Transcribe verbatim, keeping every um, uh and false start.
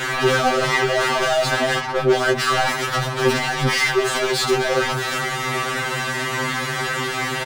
One track,